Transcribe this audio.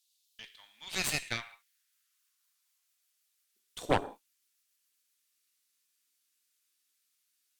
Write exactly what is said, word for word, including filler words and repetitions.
est en mauvais état. trois.